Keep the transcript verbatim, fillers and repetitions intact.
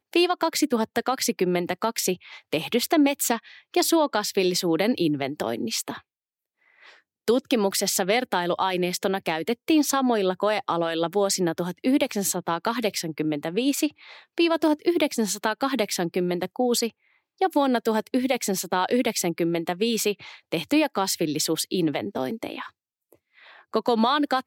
kaksituhattakaksikymmentäkaksi tehdystä metsä- ja suokasvillisuuden inventoinnista. Tutkimuksessa vertailuaineistona käytettiin samoilla koealoilla vuosina tuhatyhdeksänsataakahdeksankymmentäviisi tuhatyhdeksänsataakahdeksankymmentäkuusi ja vuonna tuhatyhdeksänsataayhdeksänkymmentäviisi tehtyjä kasvillisuusinventointeja. Koko maan